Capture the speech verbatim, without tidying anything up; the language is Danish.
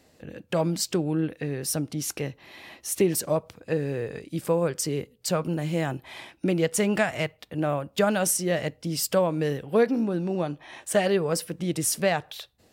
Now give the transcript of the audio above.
domstole, øh, som de skal stilles op øh, i forhold til toppen af hæren. Men jeg tænker, at når John også siger, at de står med ryggen mod muren, så er det jo også fordi, det er svært